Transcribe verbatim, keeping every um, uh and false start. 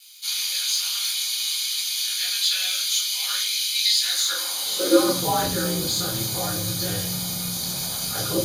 Nematodes are excessive, but don't apply during the sunny part of the day. I